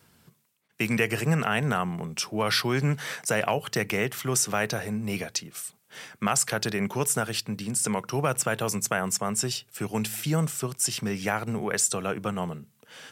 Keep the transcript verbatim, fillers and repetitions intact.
Wegen der geringen Einnahmen und hoher Schulden sei auch der Geldfluss weiterhin negativ. Musk hatte den Kurznachrichtendienst im Oktober zweitausendzweiundzwanzig für rund vierundvierzig Milliarden U S-Dollar übernommen.